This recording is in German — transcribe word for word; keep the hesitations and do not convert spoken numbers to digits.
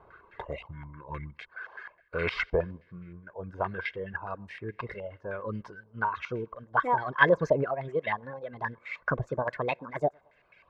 kochen und äh, Spenden und Sammelstellen haben für Geräte und Nachschub und Wasser ja. und alles muss irgendwie organisiert werden. Ne? Und die haben ja dann kompostierbare Toiletten und also